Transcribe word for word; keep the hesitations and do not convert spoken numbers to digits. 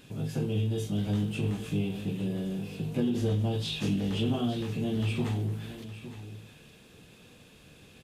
أكثر من الناس ما قاعدين نشوفوا في في في التلفزة ماتش في الجمعة اللي كنا نشوفوا